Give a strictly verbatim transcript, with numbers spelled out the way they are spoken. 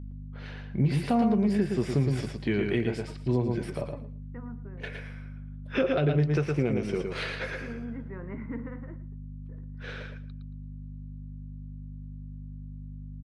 ミスター&ミセス・スミスっていう映画ご存知ですか？知ってます。あれめっちゃ好きなんですよ。いいですよね。